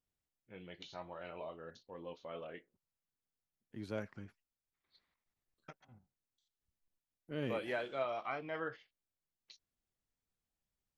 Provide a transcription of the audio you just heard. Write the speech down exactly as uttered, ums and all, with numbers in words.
and make it sound more analog or, or lo-fi like. Exactly. Right. But yeah, uh, I never